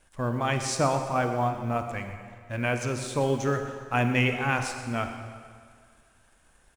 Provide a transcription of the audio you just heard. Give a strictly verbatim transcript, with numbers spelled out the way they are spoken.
For myself I want nothing, and as a soldier I may ask nothing.